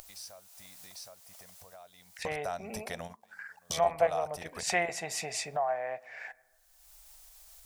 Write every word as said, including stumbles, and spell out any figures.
dei salti, dei salti temporali importanti sì, che non vengono non vengono, e quindi... sì, sì, sì, sì, no, è...